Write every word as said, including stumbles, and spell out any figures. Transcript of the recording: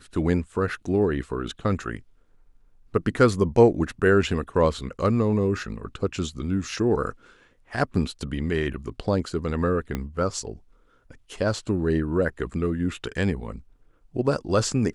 to win fresh glory for his country, but because the boat which bears him across an unknown ocean or touches the new shore happens to be made of the planks of an American vessel, a castaway wreck of no use to anyone, will that lessen the